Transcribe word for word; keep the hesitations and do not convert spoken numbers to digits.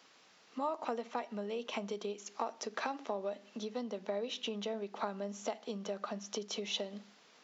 More qualified Malay candidates ought to come forward given the very stringent requirements set in the constitution.